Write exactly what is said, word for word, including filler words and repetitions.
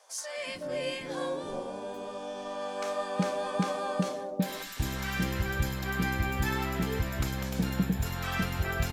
Safely home.